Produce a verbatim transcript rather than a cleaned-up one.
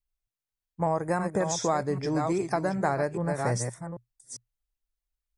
Morgan persuade Judy ad andare ad una festa.